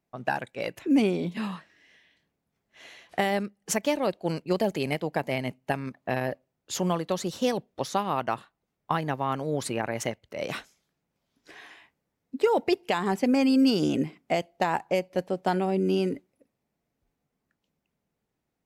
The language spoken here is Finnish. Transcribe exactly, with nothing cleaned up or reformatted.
on tärkeää. Niin. Joo. Ähm, sä kerroit, kun juteltiin etukäteen, että äh, sun oli tosi helppo saada aina vaan uusia reseptejä. Joo, pitkäänhän se meni niin, että, että tota noin niin,